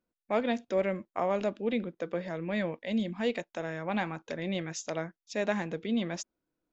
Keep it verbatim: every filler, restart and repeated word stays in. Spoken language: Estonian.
Magnettorm avaldab uuringute põhjal mõju enim haigetele ja vanematele inimestele, see tähendab inimestele,